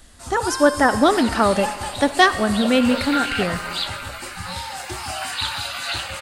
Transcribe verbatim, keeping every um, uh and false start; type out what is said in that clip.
That was what that woman called it, the fat one who made me come up here.